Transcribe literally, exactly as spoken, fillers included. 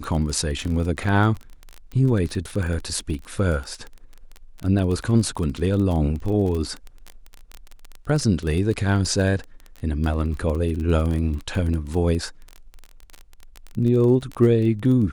conversation with a cow, he waited for her to speak first, and there was consequently a long pause. Presently the cow said, in a melancholy, lowing tone of voice, "The old grey goose